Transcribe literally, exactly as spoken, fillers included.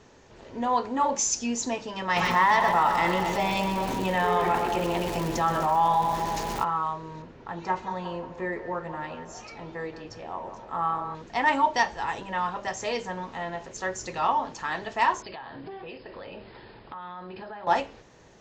no no excuse making in my head about anything, you know, about getting anything done at all. Um, I'm definitely very organized and very detailed. Um, and I hope that, you know, I hope that stays, and, and if it starts to go, time to fast again, basically. Um, because I like